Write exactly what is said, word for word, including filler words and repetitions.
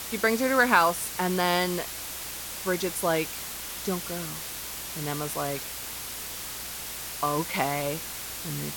He brings her to her house, and then Bridget's like, don't go. And Emma's like, okay. And they